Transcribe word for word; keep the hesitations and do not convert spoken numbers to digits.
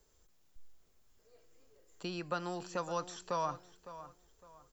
ты ебанулся вот что